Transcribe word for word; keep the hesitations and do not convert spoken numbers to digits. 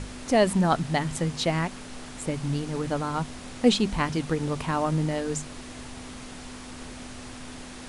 "Does not matter, Jack," said Nina with a laugh, as she patted Brindle Cow on the nose.